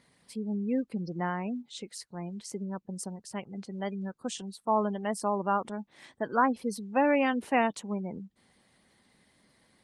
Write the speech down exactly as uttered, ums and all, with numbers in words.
Even you can deny, she exclaimed, sitting up in some excitement and letting her cushions fall in a mess all about her, that life is very unfair to women.